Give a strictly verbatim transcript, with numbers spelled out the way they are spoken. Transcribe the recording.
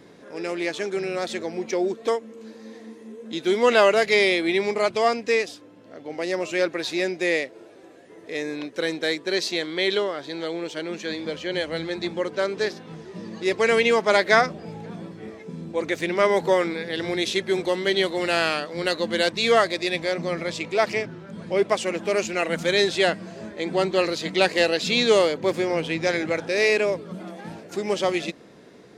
Una obligación que uno hace con mucho gusto. Y tuvimos, la verdad que vinimos un rato antes, acompañamos hoy al presidente en treinta y tres y en Melo, haciendo algunos anuncios de inversiones realmente importantes. Y después nos vinimos para acá, porque firmamos con el municipio un convenio con una, una cooperativa que tiene que ver con el reciclaje. Hoy Paso de los Toros es una referencia en cuanto al reciclaje de residuos, después fuimos a visitar el vertedero, fuimos a visitar